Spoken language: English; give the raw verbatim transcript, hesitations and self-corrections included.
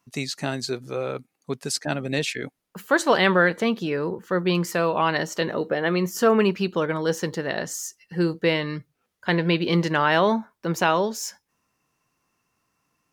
these kinds of uh, with this kind of an issue. First of all, Amber, thank you for being so honest and open. I mean, so many people are going to listen to this who've been kind of maybe in denial themselves.